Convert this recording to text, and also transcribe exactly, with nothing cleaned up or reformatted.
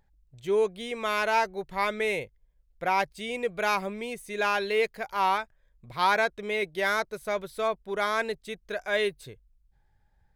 जोगीमारा गुफामे, प्राचीन ब्राह्मी शिलालेख आ भारतमे ज्ञात सबसँ पुरान चित्र अछि।